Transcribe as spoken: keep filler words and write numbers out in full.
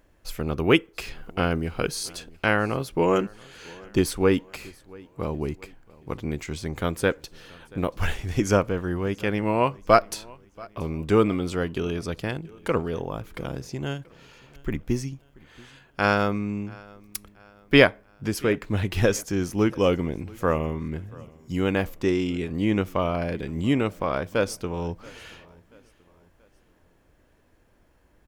For another week. I'm your host, Aaron Osborne. This week, well, week, what an interesting concept. I'm not putting these up every week anymore, but I'm doing them as regularly as I can. Got a real life, guys, you know, pretty busy. Um, but yeah, this week my guest is Luke Logerman from U N F D and Unified and Unify Festival.